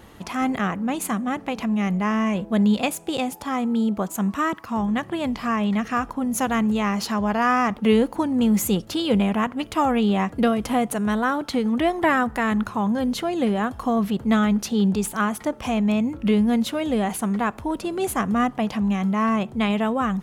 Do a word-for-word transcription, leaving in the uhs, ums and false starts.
ท่านอาจไม่สามารถไปทำงานได้วันนี้ เอส บี เอส ไทยมีบทสัมภาษณ์ของนักเรียนไทยนะคะคุณสรัญญาชาวราชหรือคุณมิวสิกที่อยู่ในรัฐวิกตอเรียโดยเธอจะมาเล่าถึงเรื่องราวการขอเงินช่วยเหลือโควิด สิบเก้า Disaster Payment หรือเงินช่วยเหลือสำหรับผู้ที่ไม่สามารถไปทำงานได้ในระหว่าง